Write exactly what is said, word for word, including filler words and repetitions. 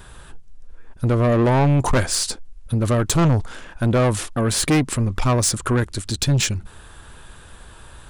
and of our long quest, and of our tunnel, and of our escape from the palace of corrective detention.